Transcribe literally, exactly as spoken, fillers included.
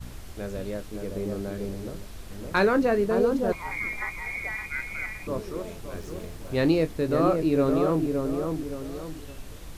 نظریت میگه بین المللی اینا. الان جدیداً این یعنی ابتدا ایرانیان ایرانیان